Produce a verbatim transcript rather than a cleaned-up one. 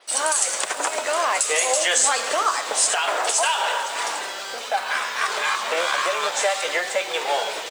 God. Oh my God. Okay, oh just my God. Stop. Stop it. Okay, I'm getting the check and you're taking him home.